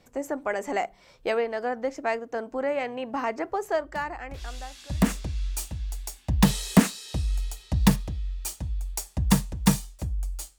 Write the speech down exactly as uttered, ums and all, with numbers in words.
ते संपन्न झाले। यावेळी नगराध्यक्ष पायलट तनपुरे यांनी भाजप सरकार आणि आमदार